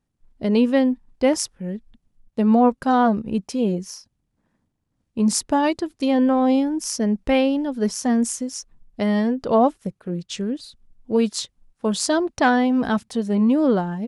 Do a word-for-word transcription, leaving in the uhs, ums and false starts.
and even desperate, the more calm it is. In spite of the annoyance and pain of the senses and of the creatures, which for some time after the new life